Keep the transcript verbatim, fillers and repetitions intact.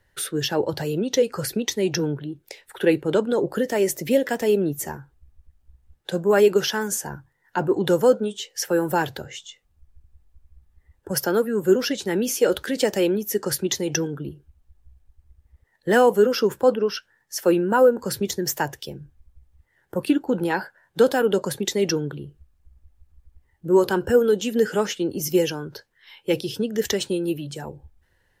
Słyszał o tajemniczej kosmicznej dżungli, w której podobno ukryta jest wielka tajemnica. To była jego szansa, aby udowodnić swoją wartość. Postanowił wyruszyć na misję odkrycia tajemnicy kosmicznej dżungli. Leo wyruszył w podróż swoim małym kosmicznym statkiem. Po kilku dniach dotarł do kosmicznej dżungli. Było tam pełno dziwnych roślin i zwierząt, jakich nigdy wcześniej nie widział.